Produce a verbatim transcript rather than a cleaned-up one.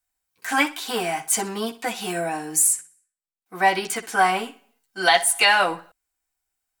Click here to meet the heroes. Ready to play? Let's go!